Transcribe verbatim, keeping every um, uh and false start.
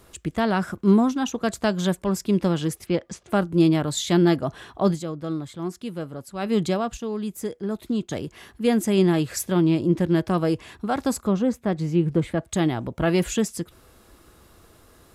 W szpitalach można szukać także w Polskim Towarzystwie Stwardnienia Rozsianego. Oddział dolnośląski we Wrocławiu działa przy ulicy Lotniczej. Więcej na ich stronie internetowej. Warto skorzystać z ich doświadczenia, bo prawie wszyscy,